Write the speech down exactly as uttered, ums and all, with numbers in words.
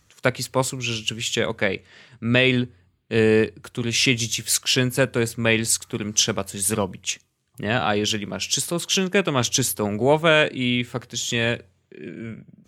w taki sposób, że rzeczywiście okej, okay, mail, yy, który siedzi ci w skrzynce, to jest mail, z którym trzeba coś zrobić. Nie? A jeżeli masz czystą skrzynkę, to masz czystą głowę i faktycznie yy,